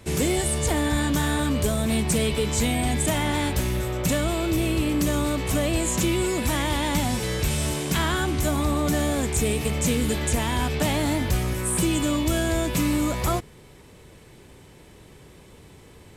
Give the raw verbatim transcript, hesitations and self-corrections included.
This time I'm gonna take a chance. I don't need no place to hide. I'm gonna take it to the top and see the world through.